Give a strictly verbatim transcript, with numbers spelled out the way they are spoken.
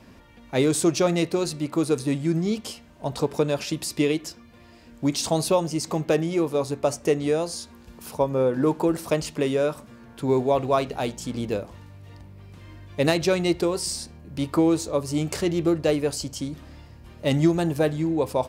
I also joined Ethos because of the unique entrepreneurship spirit, which transformed this company over the past ten years from a local French player to a worldwide I T leader. And I joined Ethos because of the incredible diversity and human value of our